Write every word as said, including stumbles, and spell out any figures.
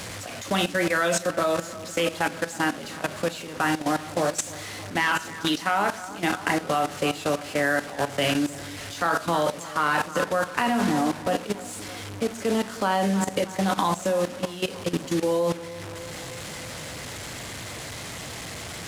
It's like twenty-three euros for both, save ten percent. They try to push you to buy more, of course. Mask Detox, you know, I love facial care of all things. Charcoal is hot. Does it work? I don't know, but it's it's going to cleanse. It's going to also be a dual